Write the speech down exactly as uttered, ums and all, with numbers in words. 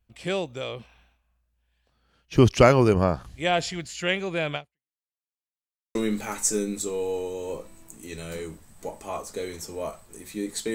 Killed, though. She would strangle them, huh? Yeah, she would strangle them. Patterns or, you know, what parts go into what. If you experience